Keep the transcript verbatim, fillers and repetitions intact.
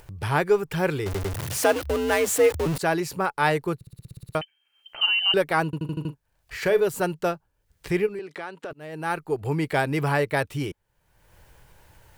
भागवथरले सन् उन्नाइस सय उन्चालिसमा आएको शैव सन्त थिरुनिलकान्त नयनारको भूमिका निभाएका थिए।